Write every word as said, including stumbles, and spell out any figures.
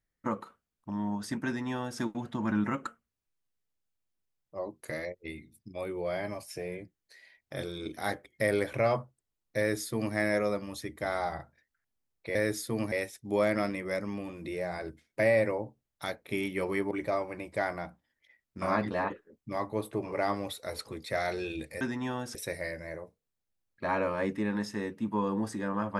Rock. Como siempre he tenido ese gusto por el rock. Ok, muy bueno, sí. El, a- el rock es un género de música que es un es bueno a nivel mundial, pero aquí yo vivo en República Dominicana, no, Ah, claro. no acostumbramos a escuchar Siempre he tenido ese, ese género. claro, ahí tienen ese tipo de música más